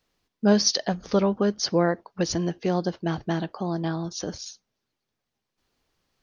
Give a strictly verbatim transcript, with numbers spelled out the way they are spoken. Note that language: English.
Most of Littlewood's work was in the field of mathematical analysis.